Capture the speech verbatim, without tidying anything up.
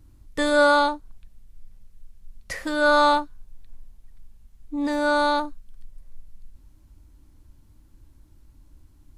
的、特、呢。